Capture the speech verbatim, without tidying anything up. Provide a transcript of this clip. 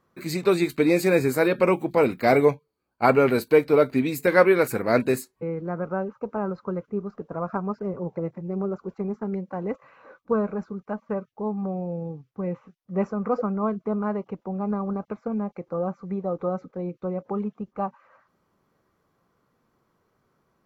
requisitos y experiencia necesaria para ocupar el cargo. Habla al respecto la activista Gabriela Cervantes. Eh, la verdad es que para los colectivos que trabajamos eh, o que defendemos las cuestiones ambientales, pues resulta ser como pues deshonroso, ¿no? El tema de que pongan a una persona que toda su vida o toda su trayectoria política